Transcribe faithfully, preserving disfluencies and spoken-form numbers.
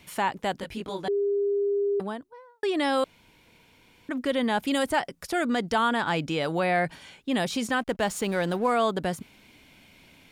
The fact that the people that went, well, you know, good enough. You know, it's that sort of Madonna idea where, you know, she's not the best singer in the world, the best